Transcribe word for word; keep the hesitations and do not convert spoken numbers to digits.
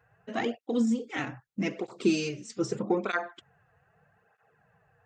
vai cozinhar, né? Porque se você for comprar